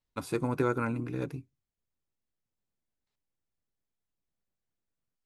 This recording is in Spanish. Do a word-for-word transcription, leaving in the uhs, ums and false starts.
No sé cómo te va con el inglés a ti.